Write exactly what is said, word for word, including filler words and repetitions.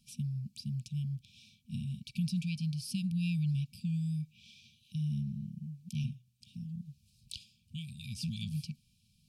some some time uh, to concentrate in the subway or in my car. Um, yeah. Um, yeah, it's really